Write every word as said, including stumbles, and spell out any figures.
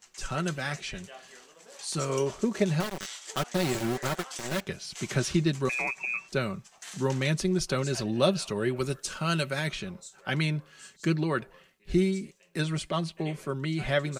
ton of action. So who can help? I'll tell you, Robert Zemeckis, because he did Romancing the Stone. Romancing the Stone is a love story with a ton of action. I mean, good Lord, he is responsible for me having the